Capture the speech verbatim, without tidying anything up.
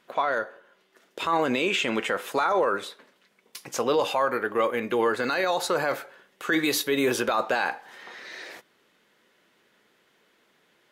require pollination, which are flowers, it's a little harder to grow indoors. And I also have previous videos about that.